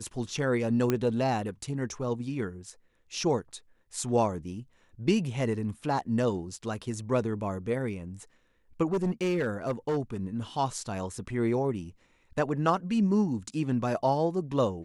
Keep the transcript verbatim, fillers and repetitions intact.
Pulcheria noted a lad of ten or twelve years, short, swarthy, big-headed and flat-nosed like his brother barbarians, but with an air of open and hostile superiority that would not be moved even by all the glow